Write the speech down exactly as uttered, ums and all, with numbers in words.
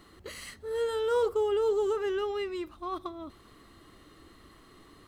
แล้วลูกกูลูกกูก็เป็นลูกไม่มีพ่อ